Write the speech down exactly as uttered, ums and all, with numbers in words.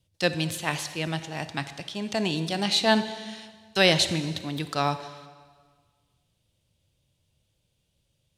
több mint száz filmet lehet megtekinteni ingyenesen, olyasmi, mint mondjuk a